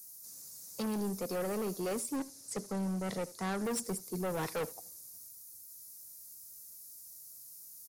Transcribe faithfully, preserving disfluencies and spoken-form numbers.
En el interior de la iglesia se pueden ver retablos de estilo barroco.